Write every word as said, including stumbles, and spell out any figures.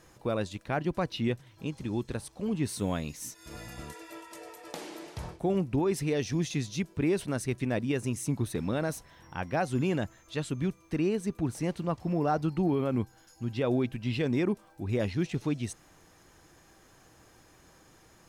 sequelas de cardiopatia, entre outras condições. Com dois reajustes de preço nas refinarias em cinco semanas, a gasolina já subiu treze por cento no acumulado do ano. No dia oito de janeiro, o reajuste foi de